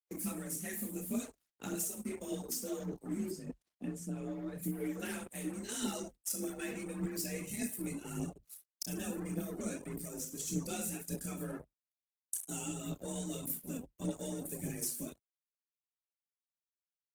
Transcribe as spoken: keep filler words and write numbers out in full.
cover its head from the foot. Uh, some people still use it. And so if you allow a minal, someone might even use a half minal, and that would be no good because the shoe does have to cover uh, all of the all, all of the guy's foot.